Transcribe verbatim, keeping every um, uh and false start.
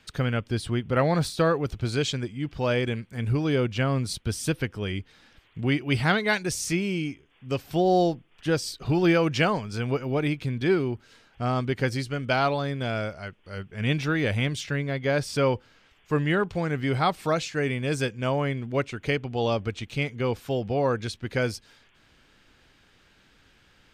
It's coming up this week, but I want to start with the position that you played and, and Julio Jones specifically. We we haven't gotten to see the full just Julio Jones and w- what he can do um, because he's been battling a, a, an injury, a hamstring, I guess. So from your point of view, how frustrating is it knowing what you're capable of, but you can't go full bore just because